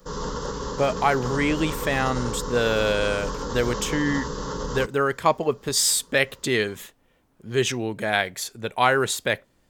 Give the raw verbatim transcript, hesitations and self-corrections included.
but I really found the there were two there there are a couple of perspective visual gags that I respect